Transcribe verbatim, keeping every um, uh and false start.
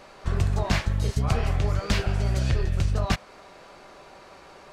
It's a team for the ladies and the superstar.